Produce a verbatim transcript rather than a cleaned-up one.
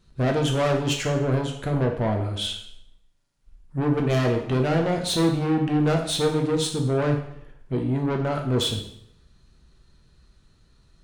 That is why this trouble has come upon us." Reuben added, "Did I not say to you, do not sin against the boy? But you would not listen."